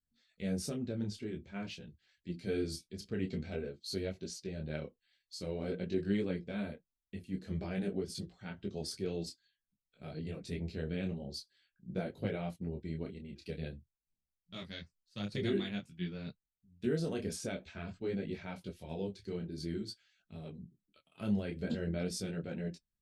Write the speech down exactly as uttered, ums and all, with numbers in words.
and some demonstrated passion because it's pretty competitive. So you have to stand out. So a, a degree like that, if you combine it with some practical skills, uh, you know, taking care of animals, that quite often will be what you need to get in. Okay. So I think so there, I might have to do that. There isn't like a set pathway that you have to follow to go into zoos. Um, unlike veterinary medicine or veterinary